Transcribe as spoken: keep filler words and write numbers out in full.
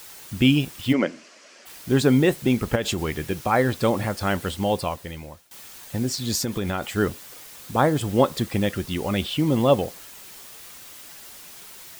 Be human. There's a myth being perpetuated that buyers don't have time for small talk anymore. And this is just simply not true. Buyers want to connect with you on a human level.